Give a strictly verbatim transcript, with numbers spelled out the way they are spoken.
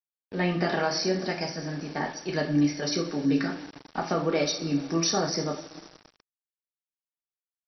La interrelació entre aquestes entitats i l'administració pública afavoreix i impulsa la seva